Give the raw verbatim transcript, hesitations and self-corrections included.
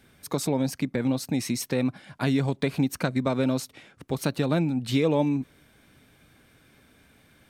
Československý pevnostný systém a jeho technická vybavenosť v podstate len dielom